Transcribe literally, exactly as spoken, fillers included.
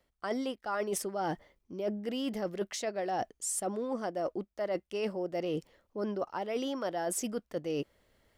ಅಲ್ಲಿ ಕಾಣಿಸುವ ನ್ಯಗ್ರೀಧ ವೃಕ್ಷಗಳ ಸಮೂಹದ ಉತ್ತರಕ್ಕೆ ಹೋದರೆ ಒಂದು ಅರಳೀಮರ ಸಿಗುತ್ತದೆ.